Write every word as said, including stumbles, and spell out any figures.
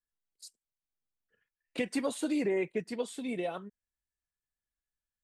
Che ti posso dire? Che ti posso dire? A